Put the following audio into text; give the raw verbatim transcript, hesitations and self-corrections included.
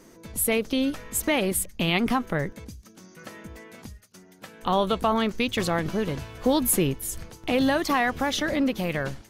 safety, space, and comfort. All of the following features are included: cooled seats, a low tire pressure indicator,